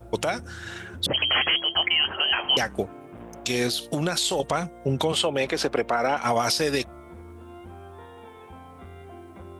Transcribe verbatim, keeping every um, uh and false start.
yaco, que es una sopa, un consomé que se prepara a base de